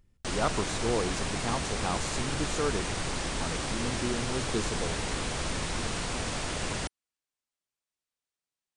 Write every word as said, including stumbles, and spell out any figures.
The upper stories of the council house seemed deserted. Not a human being was visible.